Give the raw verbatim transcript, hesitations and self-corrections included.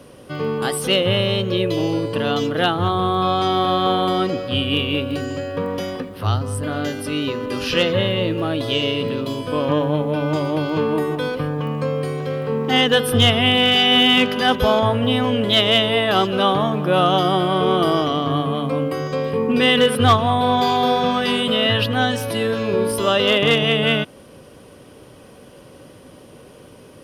Осенним утром ранним возроди в душе моей любовь. Этот снег напомнил мне о многом, белизной и нежностью своей.